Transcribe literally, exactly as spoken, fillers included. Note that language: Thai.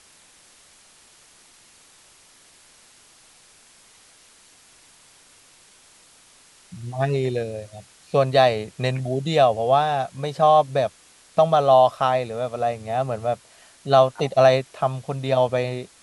ไม่เลยครับส่วนใหญ่เน้นบู๊เดี่ยวเพราะว่าไม่ชอบแบบต้องมารอใครหรือแบบอะไรอย่างเงี้ยเหมือนแบบเราติดอะไรทำคนเดียวไป